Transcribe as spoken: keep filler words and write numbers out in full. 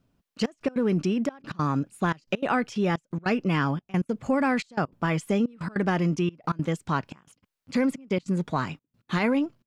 Just go to Indeed.com slash ARTS right now and support our show by saying you heard about Indeed on this podcast. Terms and conditions apply. Hiring?